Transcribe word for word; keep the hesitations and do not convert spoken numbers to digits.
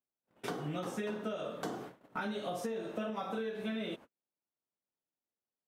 नसेल तर आणि असेल तर मात्र या ठिकाणी